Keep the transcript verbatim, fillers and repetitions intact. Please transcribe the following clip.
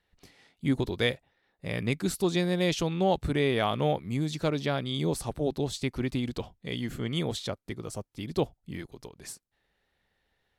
いうことで、えー、ネクストジェネレーションのプレイヤーのミュージカルジャーニーをサポートしてくれているというふうにおっしゃってくださっているということです。